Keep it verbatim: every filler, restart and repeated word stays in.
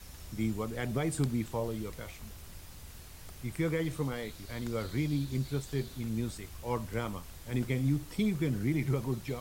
The what advice would be follow your passion. If you're graduating from I I T and you are really interested in music or drama, and you can, you think you can really do a good job.